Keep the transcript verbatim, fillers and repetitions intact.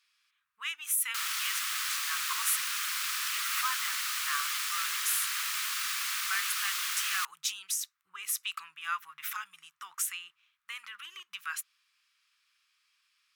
wey be seven years old na cousin, their father na brothers. Barrister Lydia Ojims, wey speak on behalf of the family, talk say dem dey really devastated.